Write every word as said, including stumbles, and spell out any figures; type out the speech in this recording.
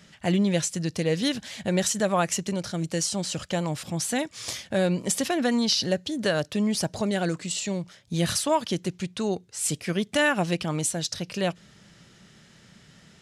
à l'Université de Tel Aviv. Euh, merci d'avoir accepté notre invitation sur Cannes en français. Euh, Stéphane Vanish, Lapid a tenu sa première allocution hier soir, qui était plutôt sécuritaire, avec un message très clair